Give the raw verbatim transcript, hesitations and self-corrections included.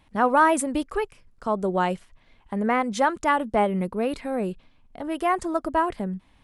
"Now rise and be quick," called the wife, and the man jumped out of bed in a great hurry and began to look about him.